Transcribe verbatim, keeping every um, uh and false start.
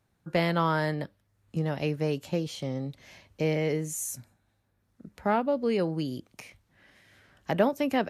been on, you know, a vacation is probably a week. I don't think I've